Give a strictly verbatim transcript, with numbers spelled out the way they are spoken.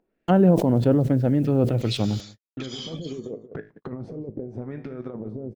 o conocer los pensamientos de otras personas. Lo que pasa es que co- conocer los pensamientos de otra persona